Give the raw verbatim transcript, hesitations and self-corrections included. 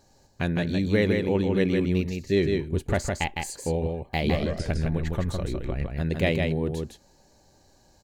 and that you really, all you really needed to do was press X or A, depending on which console you were playing, and the game would